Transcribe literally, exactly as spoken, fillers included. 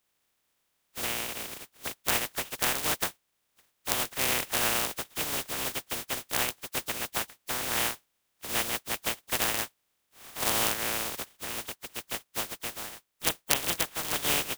मैंने अपना टेस्ट कराया और उसमें मुझे टिकट पॉजिटिव आया। जब पहली दफ़ा मुझे